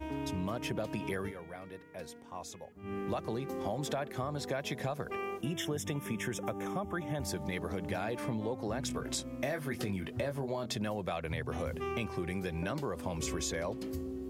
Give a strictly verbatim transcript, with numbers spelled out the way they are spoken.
as much about the area around it as possible. Luckily, Homes dot com has got you covered. Each listing features a comprehensive neighborhood guide from local experts. Everything you'd ever want to know about a neighborhood, including the number of homes for sale,